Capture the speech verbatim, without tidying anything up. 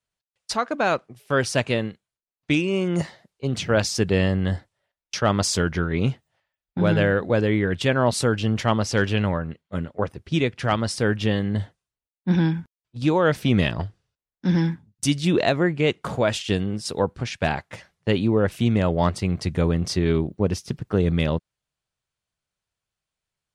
talk about for a second being interested in trauma surgery, mm-hmm. whether whether you're a general surgeon, trauma surgeon, or an, an orthopedic trauma surgeon. Mm-hmm. You're a female. Mm-hmm. Did you ever get questions or pushback that you were a female wanting to go into what is typically a male?